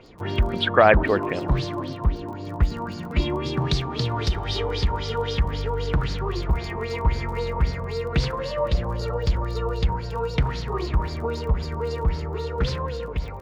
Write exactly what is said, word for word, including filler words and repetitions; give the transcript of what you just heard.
subscribe to our channel.